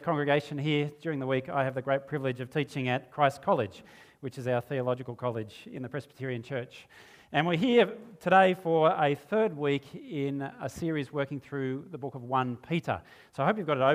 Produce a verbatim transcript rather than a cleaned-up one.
Congregation here during the week, I have the great privilege of teaching at Christ College, which is our theological college in the Presbyterian Church. And we're here today for a third week in a series working through the book of First Peter. So I hope you've got it open.